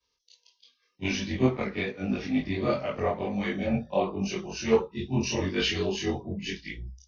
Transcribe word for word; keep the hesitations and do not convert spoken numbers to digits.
Positiva perquè, en definitiva, apropa el moviment a la consecució i consolidació del seu objectiu.